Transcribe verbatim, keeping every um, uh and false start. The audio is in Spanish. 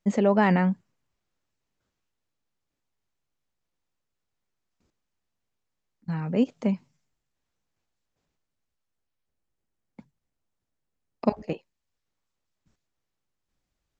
se lo ganan. Ah, ¿viste? Ok.